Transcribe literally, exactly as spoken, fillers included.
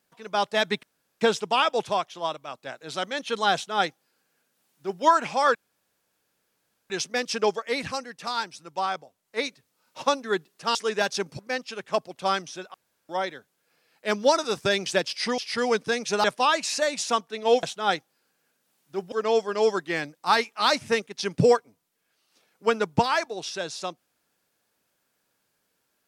talking about that because the Bible talks a lot about that. As I mentioned last night, the word heart is mentioned over eight hundred times in the Bible. eight hundred times. That's mentioned a couple times in the writer. And one of the things that's true, true in things that I, if I say something over last night, the word and over and over again, I, I think it's important. When the Bible says something,